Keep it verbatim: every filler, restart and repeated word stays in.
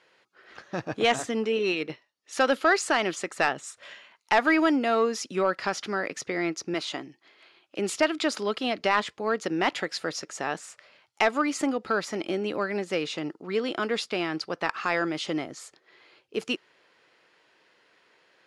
Yes, indeed. So the first sign of success, everyone knows your customer experience mission. Instead of just looking at dashboards and metrics for success, every single person in the organization really understands what that higher mission is. If the